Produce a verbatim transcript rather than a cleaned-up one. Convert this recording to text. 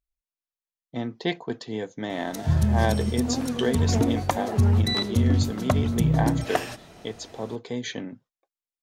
Antiquity of man had its greatest impact in the years immediately after its publication.